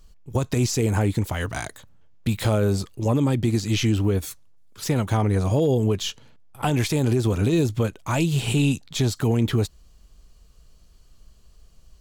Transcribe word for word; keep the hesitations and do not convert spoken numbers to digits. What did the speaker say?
what they say and how you can fire back. Because one of my biggest issues with stand-up comedy as a whole, which I understand it is what it is, but I hate just going to a